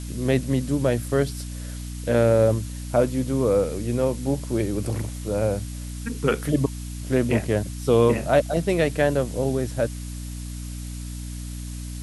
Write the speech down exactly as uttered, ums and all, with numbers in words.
made me do my first. Um, how do you do? Uh, you know, book with uh, playbook. Playbook. Yeah. yeah. So yeah. I, I think I kind of always had